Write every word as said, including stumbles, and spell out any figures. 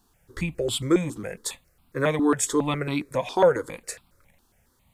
people's movement. In other words, to eliminate the heart of it.